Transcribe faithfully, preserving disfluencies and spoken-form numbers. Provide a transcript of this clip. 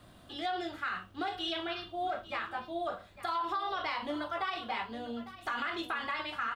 อีกเรื่องหนึ่งค่ะเมื่อกี้ยังไม่ได้พูดอยากจะพูดจองห้องมาแบบนึงแล้วก็ได้อีกแบบนึงสามารถรีฟันได้ไหมคะ